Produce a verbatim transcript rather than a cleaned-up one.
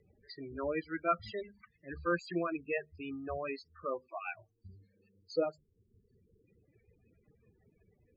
to noise reduction. And first you want to get the noise profile. So